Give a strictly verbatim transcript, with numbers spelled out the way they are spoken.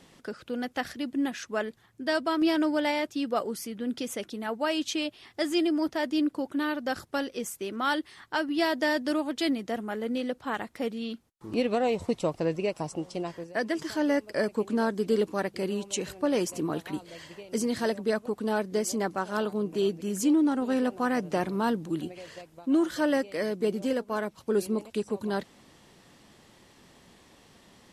کښتونه تخریب نشول. د بامیان ولایت یوه اوسیدونکې سکینه وایي چې ځینې معتادین کوکنار د خپل استعمال او یا د دروغجنې درملنې لپاره کوي. دلته خلک کوکنار د دې لپاره کوي چې خپل استعمال کړي. ځینې خلک بیا کوکنار د سینه بغل غوندې د ځینو ناروغیو لپاره درمل بولي. نور خلک بیا د دې لپاره په خپل ځمکو کې کوکنار